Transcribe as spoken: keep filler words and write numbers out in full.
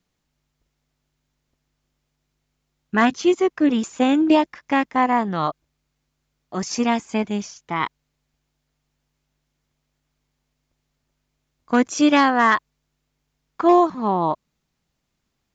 まちづくり戦略課からのお知らせでした。こちらは広報